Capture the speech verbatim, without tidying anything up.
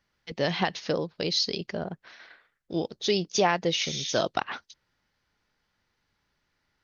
觉得 Hatfield 会是一个我最佳的选择吧。